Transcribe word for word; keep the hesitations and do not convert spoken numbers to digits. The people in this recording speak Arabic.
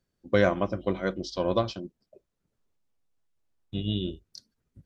دبي عامة كل حاجات مستوردة عشان. مم.